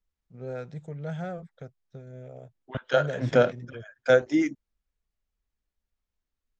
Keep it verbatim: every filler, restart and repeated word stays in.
دي كلها كانت آه، وانت حوالي انت ألفين جنيه دلوقتي. انت دي